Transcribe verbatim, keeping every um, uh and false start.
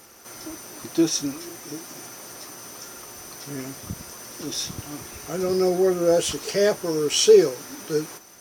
But this, yeah, this, I don't know whether that's a cap or a seal. The,